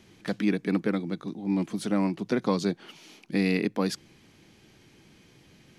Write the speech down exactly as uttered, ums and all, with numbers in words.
capire piano piano come, come funzionavano tutte le cose e, e poi